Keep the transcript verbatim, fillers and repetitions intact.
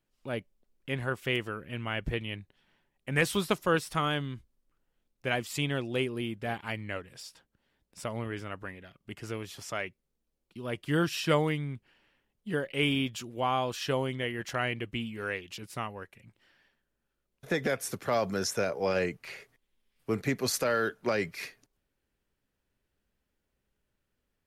like, in her favor, in my opinion. And this was the first time that I've seen her lately that I noticed. It's the only reason I bring it up, because it was just like, like you're showing your age while showing that you're trying to beat your age. It's not working. I think that's the problem, is that, like, when people start, like,